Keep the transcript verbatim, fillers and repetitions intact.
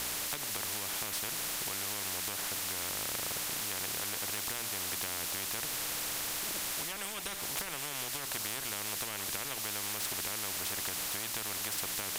أكبر هو حاصل، واللي هو الموضوع حق يعني الريبراندنج بتاع تويتر. ويعني هو ده فعلا هو موضوع كبير، لأنه طبعا بيتعلق بإيلون ماسك وبيتعلق بشركة تويتر والقصة بتاعته